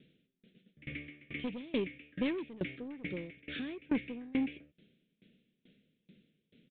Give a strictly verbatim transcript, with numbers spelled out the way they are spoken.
Today, there is an affordable, high-performance